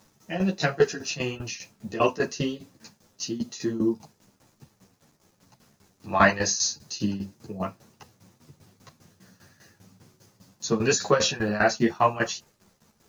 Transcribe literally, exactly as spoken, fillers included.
and the temperature change, delta T, T two minus T one. So in this question, it asks you how much